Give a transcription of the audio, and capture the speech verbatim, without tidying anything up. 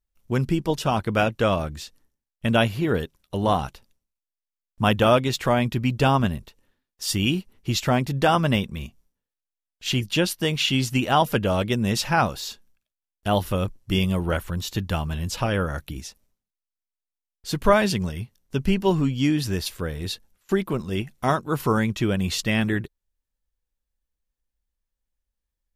when people talk about dogs, and I hear it a lot. My dog is trying to be dominant. See, he's trying to dominate me. She just thinks she's the alpha dog in this house. Alpha being a reference to dominance hierarchies. Surprisingly, the people who use this phrase frequently aren't referring to any standard